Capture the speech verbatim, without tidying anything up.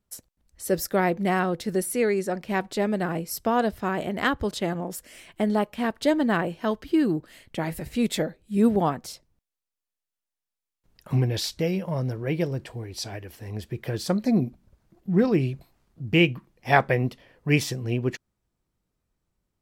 Subscribe now to the series on Capgemini, Spotify, and Apple channels, and let Capgemini help you drive the future you want. I'm going to stay on the regulatory side of things because something really big happened recently, which